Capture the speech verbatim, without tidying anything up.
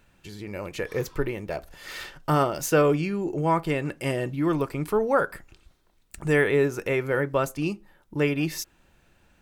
as you know, and shit. It's pretty in depth. Uh, so you walk in and you are looking for work. There is a very busty lady